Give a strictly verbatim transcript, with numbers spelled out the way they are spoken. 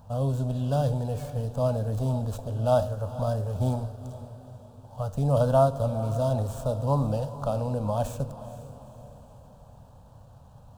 औज़ु बिल्लाहि मिनश शैतानिर रजीम बिस्मिल्लाहिर रहमानिर रहीम। ख़वातीन व हज़रात, हम मीज़ान हिस्सा दोम में कानून माशरत